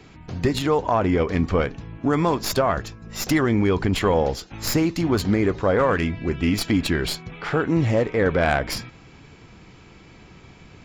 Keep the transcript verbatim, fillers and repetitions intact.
Digital audio input, remote start, steering wheel controls. Safety was made a priority with these features. Curtain head airbags,